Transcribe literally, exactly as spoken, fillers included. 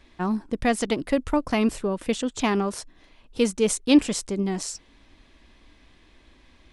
Now, the president could proclaim through official channels his disinterestedness.